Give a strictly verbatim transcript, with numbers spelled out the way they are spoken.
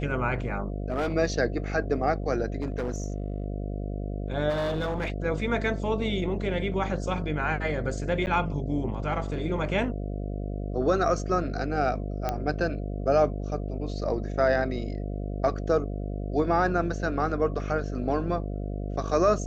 كده معاك يا عم. تمام ماشي، هجيب حد معاك ولا تيجي انت بس؟ آه لو محت... لو في مكان فاضي ممكن اجيب واحد صاحبي معايا، بس ده بيلعب هجوم، هتعرف تلاقي له مكان؟ هو انا اصلا انا عامه بلعب خط نص او دفاع يعني اكتر، ومعانا مثلا معانا برضو حارس المرمى، فخلاص